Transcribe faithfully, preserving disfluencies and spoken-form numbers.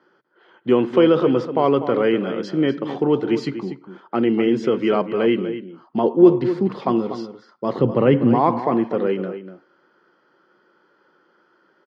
Die onveilige munisipale terreine is nie net 'n groot risiko aan die mense wie daar bly nie, maar ook die voetgangers wat gebruik maak van die terreine.